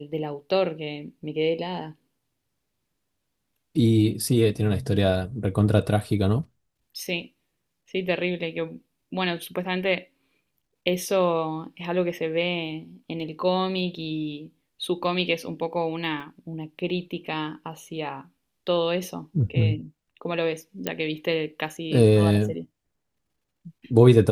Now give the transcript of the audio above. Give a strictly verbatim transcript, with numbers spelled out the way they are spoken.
del autor que me quedé helada. Y sí, eh, tiene una historia recontra trágica, ¿no? Sí, sí, terrible. Que, bueno, supuestamente eso es algo que se ve en el cómic y su cómic es un poco una, una crítica hacia todo eso. Ujú. Que, ¿cómo lo ves? Ya que viste casi toda la Eh, serie. Voy de